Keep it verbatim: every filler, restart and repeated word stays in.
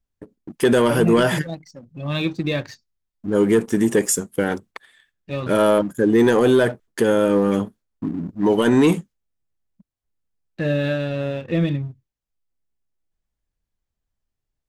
كده لو واحد انا جبت واحد. دي اكسب، لو انا جبت دي اكسب. لو جبت دي تكسب فعلا. يلا. آه خليني اقول لك آه مغني. آه امينيم.